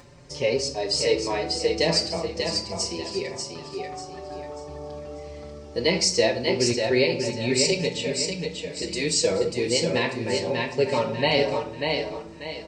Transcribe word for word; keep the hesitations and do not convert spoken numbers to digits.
case, I've saved my desktop, desktop, see here. The next step will be to create a new signature. To do so, within Mac Mail, click on Mail.